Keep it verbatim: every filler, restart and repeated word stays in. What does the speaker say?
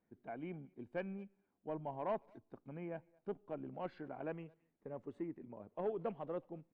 التعليم الفني والمهارات التقنيه طبقا للمؤشر العالمي تنافسيه المواهب. اهو قدام حضراتكم